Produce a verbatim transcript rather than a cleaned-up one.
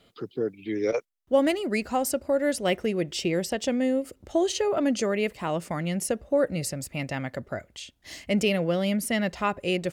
prepared to do that. While many recall supporters likely would cheer such a move, polls show a majority of Californians support Newsom's pandemic approach. And Dana Williamson, a top aide to